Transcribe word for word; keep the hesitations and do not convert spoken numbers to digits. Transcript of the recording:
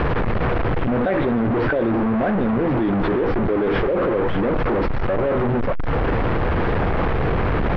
Но также не упускали из внимания нужды и интересы более широкого членского состава организации.